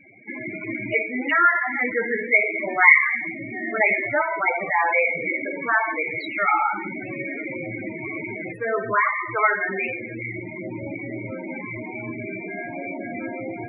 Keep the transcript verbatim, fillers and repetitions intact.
It's not one hundred percent glass. What I don't like about it is the plastic straw. So glass starves me.